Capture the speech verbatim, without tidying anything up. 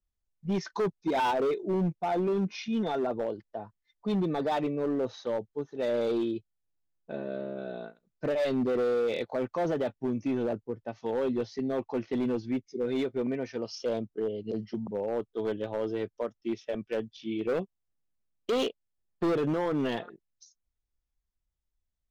di scoppiare un palloncino alla volta. Quindi magari, non lo so, potrei eh, prendere qualcosa di appuntito dal portafoglio, se no il coltellino svizzero, che io più o meno ce l'ho sempre nel giubbotto, quelle cose che porti sempre a giro, e per non